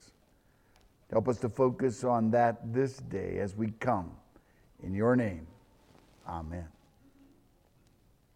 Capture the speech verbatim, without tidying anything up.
Help us to focus on that this day as we come. In your name, amen.